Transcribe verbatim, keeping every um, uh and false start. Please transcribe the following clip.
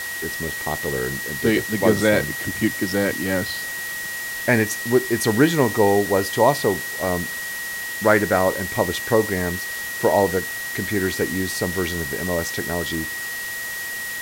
its most popular. The, the Gazette, the Compute Gazette, yes. And its its original goal was to also um, write about and publish programs for all the computers that use some version of the M L S technology